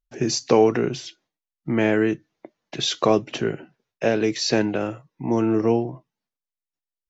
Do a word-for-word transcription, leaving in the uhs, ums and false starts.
His daughters married the sculptor Alexander Munro.